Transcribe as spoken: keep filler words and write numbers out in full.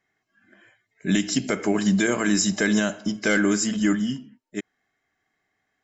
L'équipe a pour leader les Italiens Italo Zilioli et